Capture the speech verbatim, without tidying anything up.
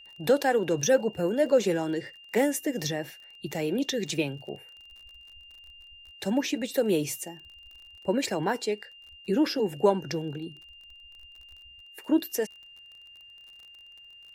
Dotarł do brzegu pełnego zielonych, gęstych drzew i tajemniczych dźwięków. To musi być to miejsce, pomyślał Maciek i ruszył w głąb dżungli. Wkrótce